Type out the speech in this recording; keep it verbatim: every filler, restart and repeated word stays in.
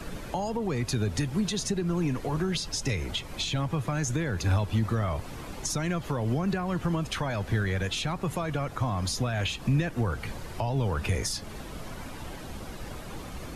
all the way to the did we just hit a million orders stage. Shopify's there to help you grow. Sign up for a one dollar per month trial period at shopify.com slash network, all lowercase.